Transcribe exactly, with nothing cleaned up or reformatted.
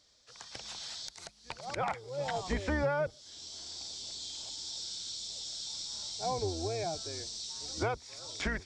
Yeah. Do you see that? I don't know, way out there. That's two.